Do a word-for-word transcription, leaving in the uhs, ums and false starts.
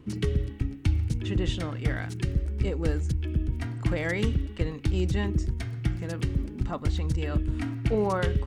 traditional era. It was query, get an agent, get a publishing deal, or